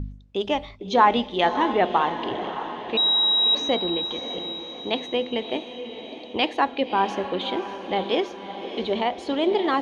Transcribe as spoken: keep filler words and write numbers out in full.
ठीक है, जारी किया था व्यापार के लिए, उससे रिलेटेड थी। नेक्स्ट देख लेते हैं। नेक्स्ट आपके पास है क्वेश्चन, दैट इज जो है सुरेंद्र नाथ